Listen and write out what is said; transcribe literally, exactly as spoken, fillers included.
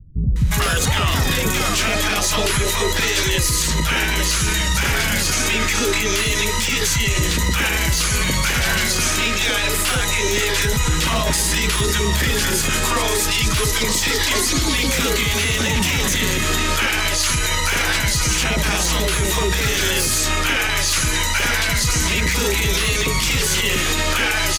First come, nigga, trap house open for business. We cooking in the kitchen. We got it fucking, nigga. Hogs equals them pigeons, crows equals them chickens. We cooking in the kitchen. Trap house open for business. We cooking in the kitchen.